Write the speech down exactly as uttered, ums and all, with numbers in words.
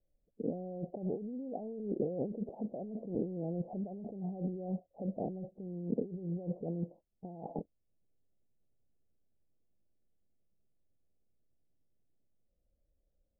آآ طب قولي لي الأول آآ أنتِ بتحبّي أماكن إيه؟ يعني بتحبّي أماكن هادية، بتحبّي أماكن إيه بالضبط يعني آآ